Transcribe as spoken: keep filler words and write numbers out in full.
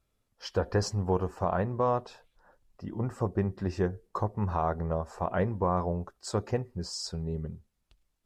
Stattdessen wurde vereinbart, die unverbindliche Kopenhagener Vereinbarung zur Kenntnis zu nehmen.